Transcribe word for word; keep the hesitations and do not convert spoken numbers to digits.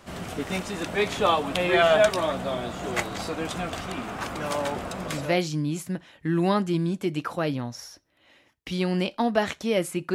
He thinks he's a big shot with three chevrons on his shoulders. So there's no key. No. Du vaginisme, loin des mythes et des croyances. Puis on est embarqué à ses côtés.